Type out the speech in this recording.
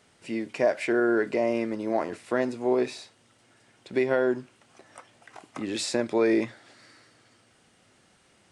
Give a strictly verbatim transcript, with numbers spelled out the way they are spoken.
if you capture a game and you want your friend's voice to be heard, you just simply